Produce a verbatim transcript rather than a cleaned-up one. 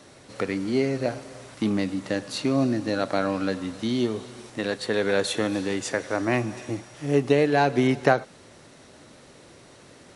Preghiera di meditazione della parola di Dio, della celebrazione dei sacramenti e della vita.